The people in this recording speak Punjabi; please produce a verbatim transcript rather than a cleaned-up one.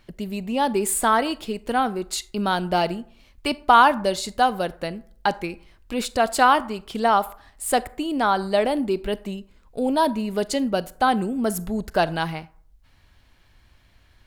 ਗਤੀਵਿਧੀਆਂ ਦੇ ਸਾਰੇ ਖੇਤਰਾਂ ਵਿੱਚ ਇਮਾਨਦਾਰੀ ਤੇ ਪਾਰਦਰਸ਼ਿਤਾ ਵਰਤਣ ਅਤੇ ਭ੍ਰਿਸ਼ਟਾਚਾਰ ਦੇ ਖਿਲਾਫ ਸਖ਼ਤੀ ਨਾਲ ਲੜਨ ਦੇ ਪ੍ਰਤੀ ਉਨ੍ਹਾਂ ਦੀ ਵਚਨਬੱਧਤਾ ਨੂੰ ਮਜ਼ਬੂਤ ਕਰਨਾ ਹੈ।